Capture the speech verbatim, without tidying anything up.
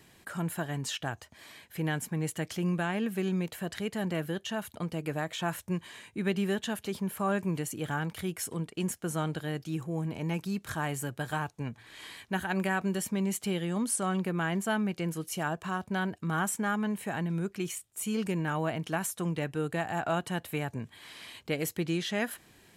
Konferenz statt. Finanzminister Klingbeil will mit Vertretern der Wirtschaft und der Gewerkschaften über die wirtschaftlichen Folgen des Iran-Kriegs und insbesondere die hohen Energiepreise beraten. Nach Angaben des Ministeriums sollen gemeinsam mit den Sozialpartnern Maßnahmen für eine möglichst zielgenaue Entlastung der Bürger erörtert werden. Der S P D-Chef